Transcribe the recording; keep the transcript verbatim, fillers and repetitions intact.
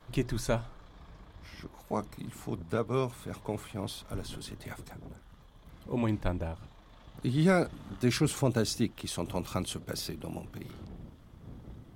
Qu'est tout ça ? Je crois qu'il faut d'abord faire confiance à la société afghane. Au moins entender. Il y a des choses fantastiques qui sont en train de se passer dans mon pays.